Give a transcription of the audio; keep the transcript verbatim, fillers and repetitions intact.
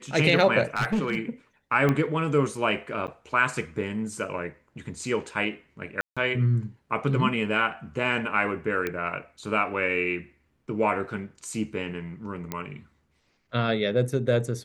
to change your plants, actually, I would get one of those like uh, plastic bins that like you can seal tight, like airtight. Mm. I put the mm. money in that, then I would bury that, so that way the water couldn't seep in and ruin the money. Uh, yeah, that's a that's a